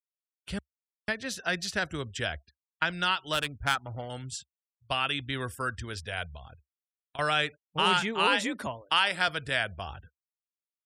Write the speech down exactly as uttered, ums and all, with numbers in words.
Can I just I just have to object. I'm not letting Pat Mahomes' body be referred to as dad bod. All right? What would you, what I, would you call it? I have a dad bod.